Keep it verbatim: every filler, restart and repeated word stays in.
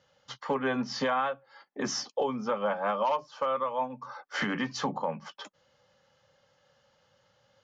Das Potenzial ist unsere Herausforderung für die Zukunft.